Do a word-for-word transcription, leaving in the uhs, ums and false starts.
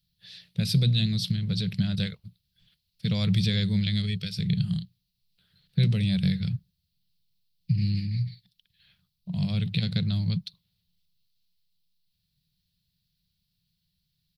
पैसे बच जाएंगे, उसमें बजट में आ जाएगा। फिर और भी जगह घूम लेंगे वही पैसे के। हाँ, फिर बढ़िया रहेगा। हम्म। और क्या करना होगा तो?